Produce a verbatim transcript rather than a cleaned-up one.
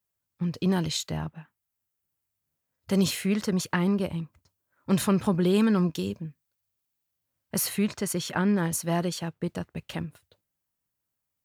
und innerlich sterbe. Denn ich fühlte mich eingeengt und von Problemen umgeben. Es fühlte sich an, als werde ich erbittert bekämpft.